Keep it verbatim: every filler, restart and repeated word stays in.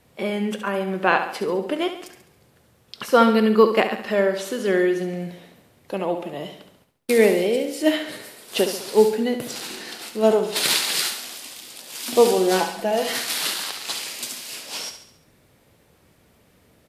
and I am about to open it. So I'm gonna go get a pair of scissors and gonna open it. Here it is. Just open it. A lot of bubble wrap there.